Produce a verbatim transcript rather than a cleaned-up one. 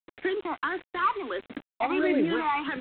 Things are fabulous. Every review that I have